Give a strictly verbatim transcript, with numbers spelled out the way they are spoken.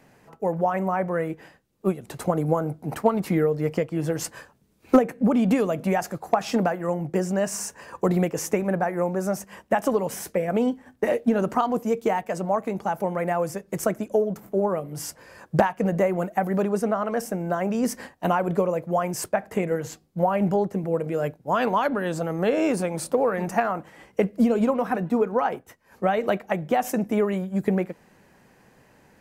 or Wine Library to twenty-one and twenty-two year old Yik users. Like, what do you do? Like, do you ask a question about your own business, or do you make a statement about your own business? That's a little spammy. You know, the problem with Yik Yak as a marketing platform right now is that it's like the old forums back in the day when everybody was anonymous in the nineties, and I would go to like Wine Spectator's wine bulletin board and be like, Wine Library is an amazing store in town. It, you know, you don't know how to do it right, right? Like, I guess in theory you can make a